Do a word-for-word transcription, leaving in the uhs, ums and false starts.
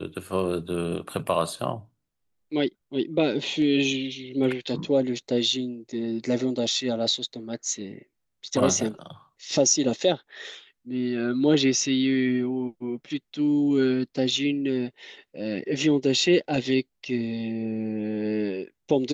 de, de, de préparation. Oui, oui. Bah, je, je, je m'ajoute à toi le tagine de, de la viande hachée à la sauce tomate. C'est, je dirais, Ouais, c'est facile à faire. Mais euh, moi, j'ai essayé au- au plutôt euh, tagine euh, euh, viande hachée avec euh, pommes